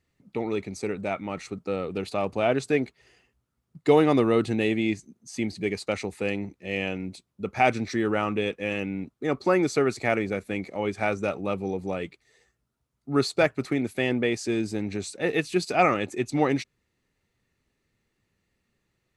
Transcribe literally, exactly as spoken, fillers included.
don't really consider it that much with the their style of play. I just think going on the road to Navy seems to be like a special thing, and the pageantry around it, and you know, playing the service academies, I think always has that level of like respect between the fan bases, and just it's just I don't know, it's it's more interesting.